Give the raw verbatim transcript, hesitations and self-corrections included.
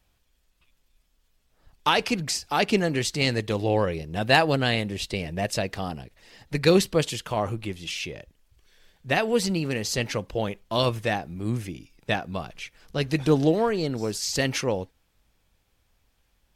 I could I can understand the DeLorean. Now that one I understand. That's iconic. The Ghostbusters car, who gives a shit? That wasn't even a central point of that movie that much. Like the DeLorean was central.